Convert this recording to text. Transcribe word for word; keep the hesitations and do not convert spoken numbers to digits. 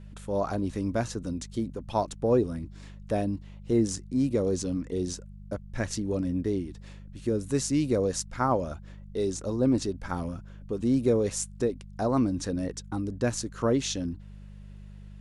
for anything better than to keep the pot boiling, then his egoism is a petty one indeed, because this egoist power is a limited power, but the egoistic element in it and the desecration